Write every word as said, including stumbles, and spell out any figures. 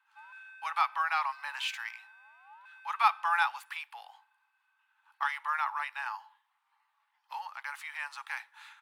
What about burnout on ministry? What about burnout with people? Are you burnout right now? Oh, I got a few hands, okay.